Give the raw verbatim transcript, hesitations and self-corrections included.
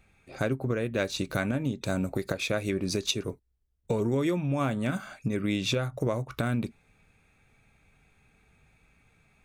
harikuburaho edakiika ana n'itaano kuhika shaaha ibiri z'ekiro. Orwoyo omu mwanya nirwija kubaho kutandika